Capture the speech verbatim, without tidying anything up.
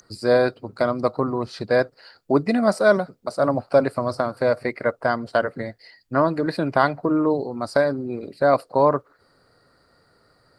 الذات والكلام ده كله والشتات، واديني مسألة مسألة مختلفة مثلا فيها فكرة بتاع مش عارف ايه، انما ما تجيبليش الامتحان كله مسائل فيها افكار.